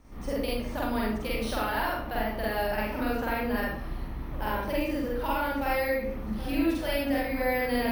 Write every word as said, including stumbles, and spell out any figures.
to think someone's getting shot up, but uh, I come outside and the uh, place is caught on fire, huge flames everywhere, and then